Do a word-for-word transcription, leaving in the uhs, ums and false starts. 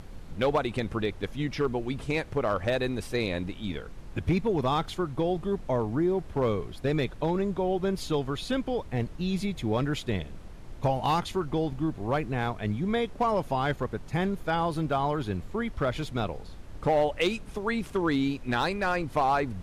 Nobody can predict the future, but we can't put our head in the sand either. The people with Oxford Gold Group are real pros. They make owning gold and silver simple and easy to understand. Call Oxford Gold Group right now, and you may qualify for up to ten thousand dollars in free precious metals. Call eight three three, nine nine five,